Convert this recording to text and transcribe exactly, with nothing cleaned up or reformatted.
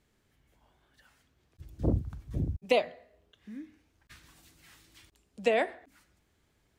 There. Hmm? There.